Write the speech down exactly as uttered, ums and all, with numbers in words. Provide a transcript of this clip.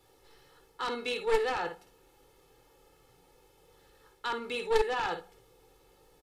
Ambigüedad. Ambigüedad.